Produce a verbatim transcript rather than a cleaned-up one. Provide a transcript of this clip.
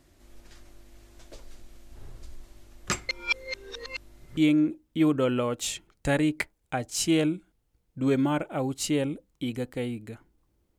Chieng' yudo loch tarik achiel dwe mar auchiel higa ka higa.